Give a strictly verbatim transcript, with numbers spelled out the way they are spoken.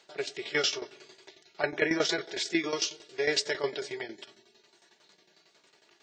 prestigioso han querido ser testigos de este acontecimiento.